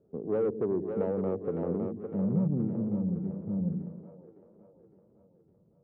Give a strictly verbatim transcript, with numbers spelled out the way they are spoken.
relatively small amount of money.